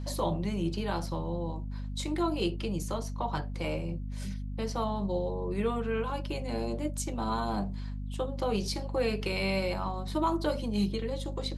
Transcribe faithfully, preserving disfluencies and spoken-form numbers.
수 없는 일이라서 충격이 있긴 있었을 것 같아. 그래서 뭐 위로를 하기는 했지만 좀 더 이 친구에게 어, 소망적인 얘기를 해주고 싶